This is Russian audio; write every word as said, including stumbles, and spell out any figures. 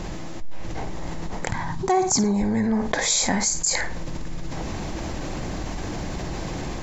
Дайте мне минуту счастья.